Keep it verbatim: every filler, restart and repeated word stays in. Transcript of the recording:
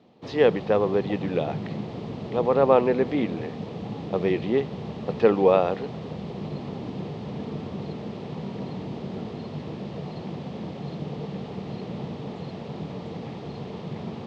Zia abitava a Verrier-du-Lac, lavorava nelle ville, a Verrier, a Telloir.